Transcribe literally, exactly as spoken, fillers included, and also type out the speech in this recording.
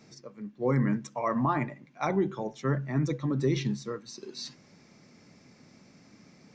of employment are mining, agriculture, and accommodation services.